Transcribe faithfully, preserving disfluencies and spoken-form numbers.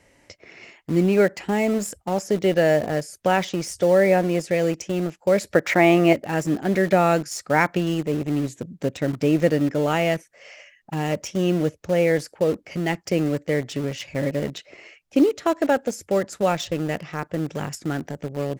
And the New York Times also did a, a splashy story on the Israeli team, of course, portraying it as an underdog, scrappy. They even used the, the term David and Goliath uh, team with players, quote, connecting with their Jewish heritage. Can you talk about the sports washing that happened last month at the World